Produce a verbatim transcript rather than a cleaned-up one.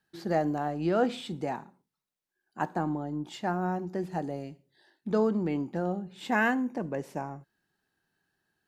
दुसऱ्यांना यश द्या. आता मन शांत झालंय. दोन मिनटं शांत बसा.